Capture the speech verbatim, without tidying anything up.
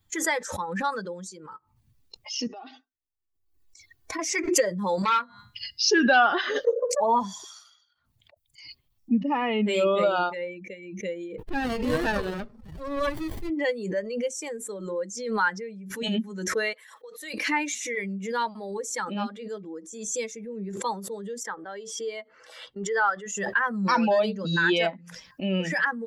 是在床上的东西吗？是的。它是枕头吗？是的。哦，你太牛了，可以可以可以可以，太厉害了。我是顺着你的那个线索逻辑嘛，就一步一步的推、嗯、我最开始你知道吗，我想到这个逻辑线是用于放松、嗯、我就想到一些你知道就是按摩的那种拿着，嗯，不是按摩